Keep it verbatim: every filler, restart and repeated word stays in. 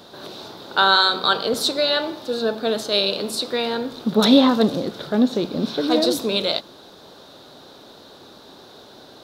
Um, on Instagram, there's an Apprentice Instagram. Why do you have an Apprentice Instagram? I just made it.